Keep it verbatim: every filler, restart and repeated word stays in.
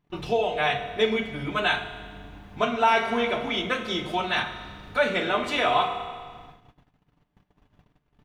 โทษไงในมือถือมันอ่ะมันไลน์คุยกับผู้หญิงตั้งกี่คนน่ะก็เห็นแล้วไม่ใช่เหรอ